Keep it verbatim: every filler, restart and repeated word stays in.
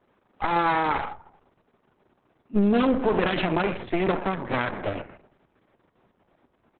a, não poderá jamais ser apagada.